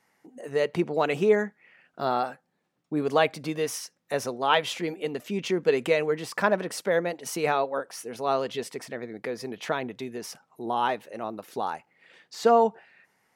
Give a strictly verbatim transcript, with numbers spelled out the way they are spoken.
that people want to hear. Uh, we would like to do this as a live stream in the future, but again, we're just kind of an experiment to see how it works. There's a lot of logistics and everything that goes into trying to do this live and on the fly. So